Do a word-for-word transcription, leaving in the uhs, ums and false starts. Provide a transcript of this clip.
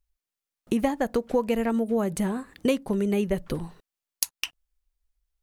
ithathatũ kuongerera mũgwanja nĩ ikũmi na ithatũ.